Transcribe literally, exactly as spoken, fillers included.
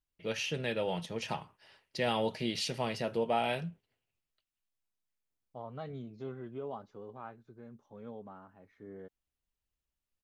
一个室内的网球场，这样我可以释放一下多巴胺。哦，那你就是约网球的话，是跟朋友吗？还是？